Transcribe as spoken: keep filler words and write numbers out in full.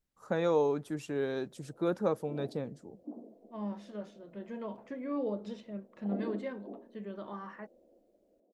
很有就是就是哥特风的建筑。哦，是的，是的，对，就那种，就因为我之前可能没有见过吧，就觉得哇，还